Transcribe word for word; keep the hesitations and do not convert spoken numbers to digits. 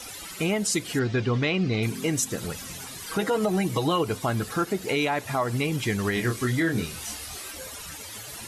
and secure the domain name instantly. Click on the link below to find the perfect A I-powered name generator for your needs.